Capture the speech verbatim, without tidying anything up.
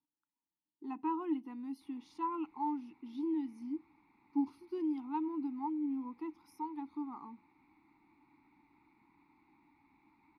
La parole est à Monsieur Charles-Ange Ginesy, pour soutenir l'amendement numéro quatre cent quatre-vingt-un.